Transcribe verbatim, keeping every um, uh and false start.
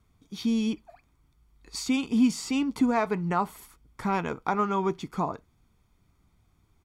he, see, he seemed to have enough kind of, I don't know what you call it,